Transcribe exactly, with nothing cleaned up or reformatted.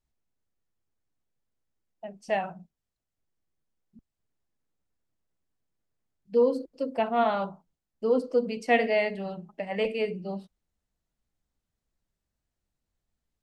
अच्छा। दोस्त तो कहाँ, दोस्त तो बिछड़ गए जो पहले के दोस्त।